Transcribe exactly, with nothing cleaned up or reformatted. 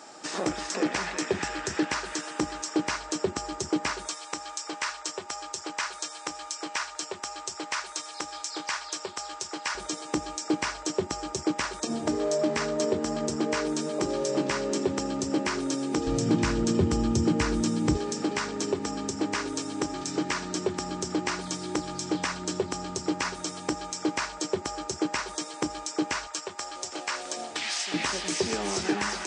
Sensazione.